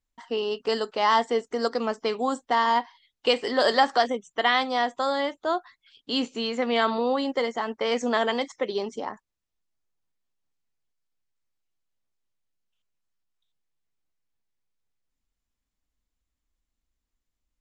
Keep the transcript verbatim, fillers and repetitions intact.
qué es lo que haces, qué es lo que más te gusta, qué es lo- las cosas extrañas, todo esto. Y sí, se mira muy interesante, es una gran experiencia.